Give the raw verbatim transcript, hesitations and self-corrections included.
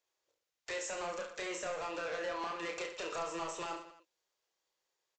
Персоналдык пенсия алгандарга эле мамлекеттин казынасынан